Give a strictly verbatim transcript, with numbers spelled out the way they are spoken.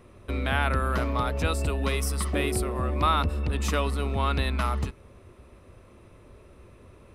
matter? Am I just a waste of space, or am I the chosen one and I'm just